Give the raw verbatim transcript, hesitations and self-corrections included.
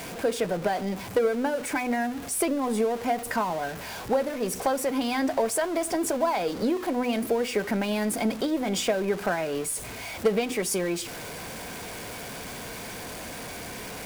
push of a button, the remote trainer signals your pet's caller. Whether he's close at hand or some distance away, you can reinforce your commands and even show your praise. The Venture Series